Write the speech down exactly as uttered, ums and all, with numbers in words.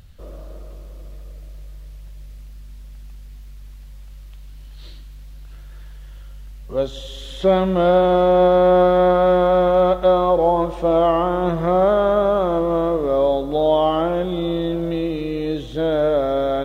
والسماء رفعها ووضع الميزان